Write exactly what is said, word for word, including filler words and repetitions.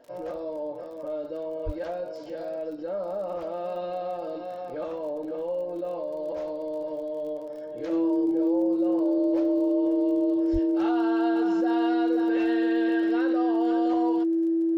یا فدایت کردم یا مولا یا مولا از ضرب غنا